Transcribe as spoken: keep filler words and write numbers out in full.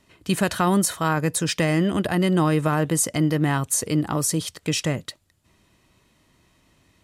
die Vertrauensfrage zu stellen und eine Neuwahl bis Ende März in Aussicht gestellt.